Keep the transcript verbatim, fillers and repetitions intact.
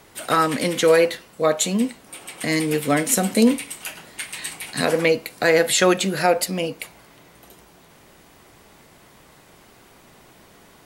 um, enjoyed watching and you've learned something. How to make, I have showed you how to make